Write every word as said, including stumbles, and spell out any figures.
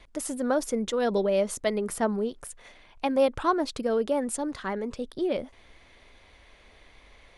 This is the most enjoyable way of spending some weeks, and they had promised to go again sometime and take Edith.